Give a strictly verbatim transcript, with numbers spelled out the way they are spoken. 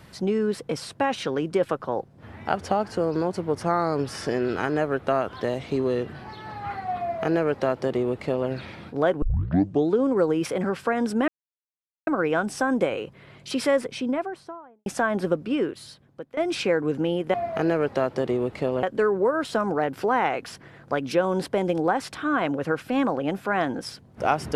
News especially difficult. I've talked to him multiple times, and I never thought that he would, I never thought that he would kill her. Led with balloon release in her friend's memory on Sunday. She says she never saw any signs of abuse, but then shared with me that I never thought that he would kill her. That there were some red flags, like Joan spending less time with her family and friends. I still